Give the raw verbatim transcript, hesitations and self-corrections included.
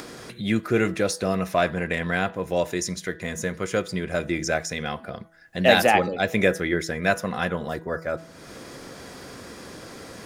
You could have just done a five minute AMRAP of all facing strict handstand push-ups and you would have the exact same outcome. And that's exactly. what I think that's what you're saying. That's when I don't like workout.